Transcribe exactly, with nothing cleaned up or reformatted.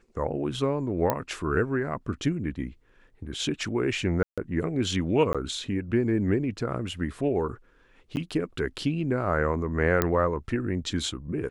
always on the watch for every opportunity. In a situation that, young as he was, he had been in many times before, he kept a keen eye on the man while appearing to submit.